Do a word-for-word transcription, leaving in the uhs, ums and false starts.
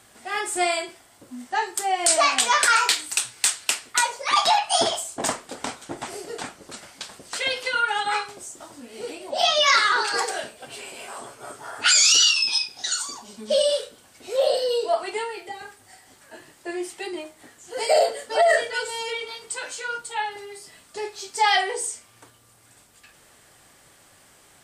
Dancing! Dancing! Shake your hands! And shake your knees! Shake your arms! Oh, really? What are we doing now? Are we spinning? Spinning! Spinning! Spinning! Touch your toes! Touch your toes!